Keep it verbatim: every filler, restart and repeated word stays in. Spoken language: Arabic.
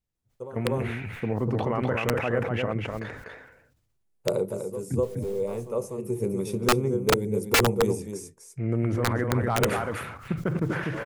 طبعا طبعا. انت المفروض تدخل عندك شويه حاجات مش عندك. آه، بز- بالظبط، يعني انت اصلا حته الماشين ليرنينج ده بالنسبه لهم بيزكس. من زمان حاجات دي انت عارف عارف.